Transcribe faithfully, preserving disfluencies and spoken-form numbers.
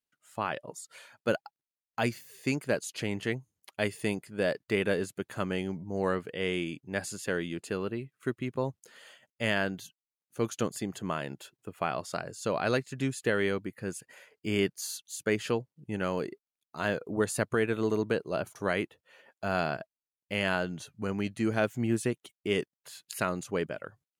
files. But I think that's changing. I think that data is becoming more of a necessary utility for people, and folks don't seem to mind the file size. So I like to do stereo because it's spatial. You know, I, we're separated a little bit left, right. Uh, and when we do have music, it sounds way better.